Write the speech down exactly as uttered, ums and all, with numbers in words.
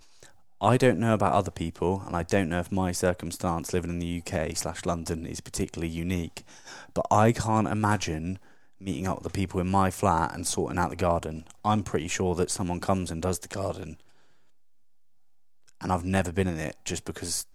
I don't know about other people, and I don't know if my circumstance living in the U K slash London is particularly unique, but I can't imagine meeting up with the people in my flat and sorting out the garden. I'm pretty sure that someone comes and does the garden, and I've never been in it just because